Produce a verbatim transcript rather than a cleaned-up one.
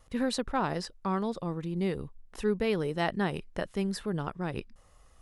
To her surprise, Arnold already knew, through Bailey that night, that things were not right.